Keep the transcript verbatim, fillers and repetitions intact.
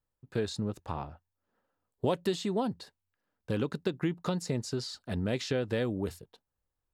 The person with power. What does she want? They look at the group consensus and make sure they're with it.